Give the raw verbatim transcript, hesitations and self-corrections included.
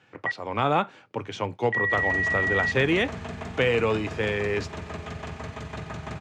No ha pasado nada, porque son coprotagonistas de la serie, pero dices...